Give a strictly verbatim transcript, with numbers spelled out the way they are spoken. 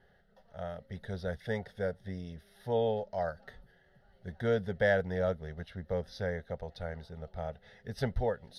uh, because I think that the full arc, the good, the bad, and the ugly, which we both say a couple times in the pod, it's important.